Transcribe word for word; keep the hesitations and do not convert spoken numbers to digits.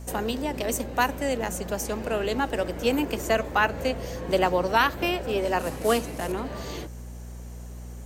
Familia que a veces parte de la situación problema, pero que tienen que ser parte del abordaje y de la respuesta, ¿no?